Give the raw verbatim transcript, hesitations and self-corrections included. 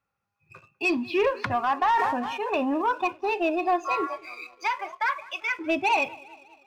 Ils durent se rabattre sur les nouveaux quartiers résidentiels de Jacobstad et de Veddel.